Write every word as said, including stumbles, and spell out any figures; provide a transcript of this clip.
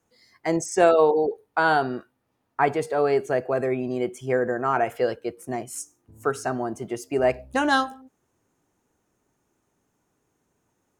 And so um, I just always, like, whether you needed to hear it or not, I feel like it's nice for someone to just be like, no, no.